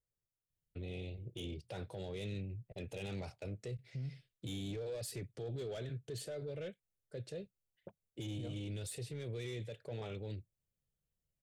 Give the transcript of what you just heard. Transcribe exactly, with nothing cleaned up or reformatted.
eh, y están como bien, entrenan bastante. ¿Mm? Y yo hace poco igual empecé a correr, ¿cachai? ¿Ya? Y no sé si me podría dar como algún